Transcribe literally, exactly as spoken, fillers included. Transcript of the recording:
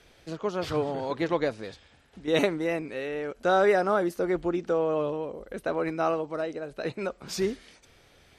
esas cosas o, o qué es lo que haces? Bien, bien. Eh, todavía no. He visto que Purito está poniendo algo por ahí que la está viendo. ¿Sí?